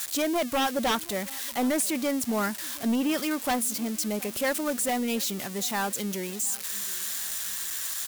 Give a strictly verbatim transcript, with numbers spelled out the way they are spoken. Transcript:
Jim had brought the doctor, and Mister Dinsmore immediately requested him to make a careful examination of the child's injuries.